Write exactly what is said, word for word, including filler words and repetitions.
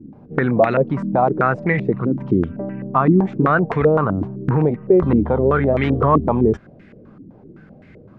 Film बाला की star cast ने शिरकत की। आयुष्मान खुराना, भूमि पेडनेकर और यामी गौतम ने